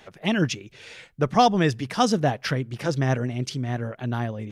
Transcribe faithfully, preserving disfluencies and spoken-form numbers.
of energy. The problem is because of that trait, because matter and antimatter annihilate